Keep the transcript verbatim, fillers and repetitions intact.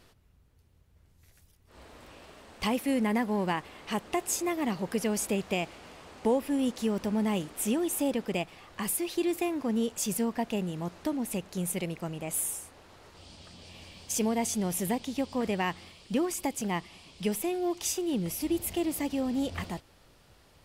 台風ななごうは発達しながら北上していて、暴風域を伴い強い勢力で明日昼前後に静岡県に最も接近する見込みです。下田市の須崎漁港では漁師たちが漁船を岸に結びつける作業に当たって